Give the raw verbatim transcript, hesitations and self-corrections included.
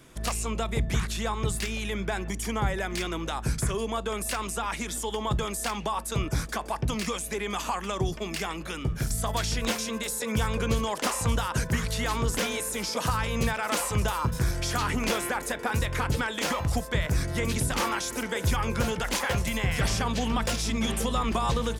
Tasında ve bil ki yalnız değilim ben, bütün ailem yanımda. Sağıma dönsem zahir, soluma dönsem batın. Kapattım gözlerimi, harla ruhum yangın. Savaşın içindesin, yangının ortasında. Bil ki yalnız değilsin şu hainler arasında. Şahin gözler tepende, katmerli gök kubbe. Yengisi anaçtır ve yangını da kendine. Yaşam bulmak için yutulan bağlılık